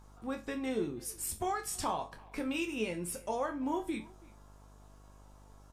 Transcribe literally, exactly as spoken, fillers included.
with the news, sports talk, comedians, or movie